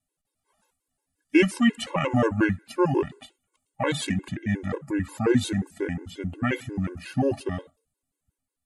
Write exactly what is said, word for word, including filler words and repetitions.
Every time I read through it, I seem to end up rephrasing things and making them shorter.